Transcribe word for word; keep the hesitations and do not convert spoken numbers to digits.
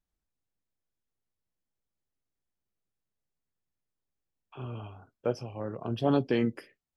Ah, that's a hard one. I'm trying to think.